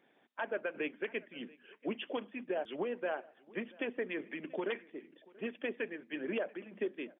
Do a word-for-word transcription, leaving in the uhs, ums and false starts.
other than the executive, which considers whether this person has been corrected, this person has been rehabilitated,